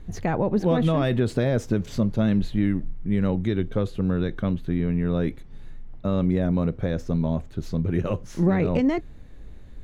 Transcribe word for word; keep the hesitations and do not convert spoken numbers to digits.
Scott, what was the well, question? Well, no, I just asked if sometimes you, you know, get a customer that comes to you and you're like, um, yeah, I'm going to pass them off to somebody else. Right. You know? And that